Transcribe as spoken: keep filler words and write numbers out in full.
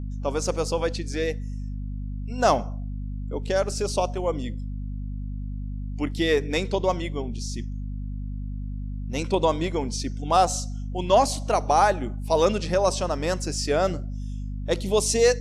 Talvez essa pessoa vai te dizer, não, eu quero ser só teu amigo. Porque nem todo amigo é um discípulo. Nem todo amigo é um discípulo, mas o nosso trabalho, falando de relacionamentos esse ano, é que você